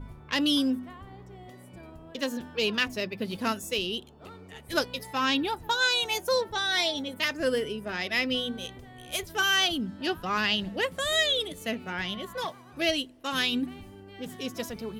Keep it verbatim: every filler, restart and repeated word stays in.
I mean, it doesn't really matter because you can't see. Look, it's fine. You're fine. It's all fine. It's absolutely fine. I mean, it, it's fine. You're fine. We're fine. It's so fine. It's not really fine. It's, it's just until we